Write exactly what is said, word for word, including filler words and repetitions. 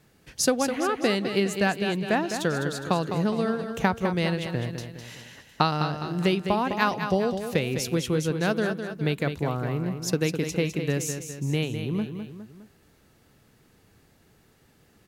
So what, so what happened, happened is that, is that the investors, investors called Hiller Capital Management, uh, uh, they, they bought out Boldface, which was another, another makeup, makeup line, line, so they so could they take, take this name, name